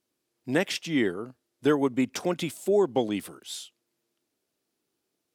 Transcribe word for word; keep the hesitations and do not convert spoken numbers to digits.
Next year, there would be twenty-four believers.